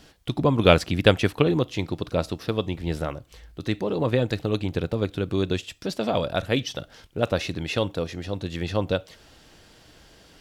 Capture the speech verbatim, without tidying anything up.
Tu Kuba Mrugalski, witam Cię w kolejnym odcinku podcastu Przewodnik w Nieznane. Do tej pory omawiałem technologie internetowe, które były dość przestawałe, archaiczne. Lata siedemdziesiąte, osiemdziesiąte, dziewięćdziesiąte.